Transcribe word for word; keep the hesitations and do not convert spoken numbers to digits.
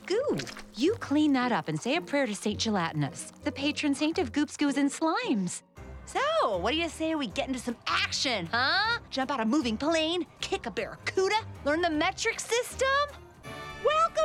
Goo. You clean that up and say a prayer to Saint Gelatinous, the patron saint of goops, goos, and slimes. So, what do you say we get into some action, huh? Jump out a moving plane, kick a barracuda, learn the metric system? Welcome